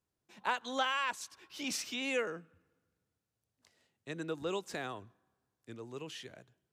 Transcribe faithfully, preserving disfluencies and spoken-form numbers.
At last, he's here. And in the little town, in a little shed,